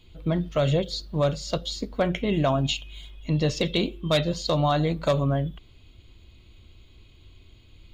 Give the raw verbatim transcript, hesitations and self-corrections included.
Development projects were subsequently launched in the city by the Somali government.